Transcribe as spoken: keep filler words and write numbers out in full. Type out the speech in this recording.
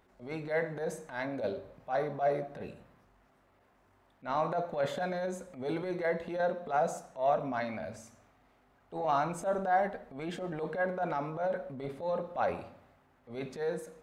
we get this angle pi by three. Now the question is, will we get here plus or minus? To answer that, we should look at the number before pi, which is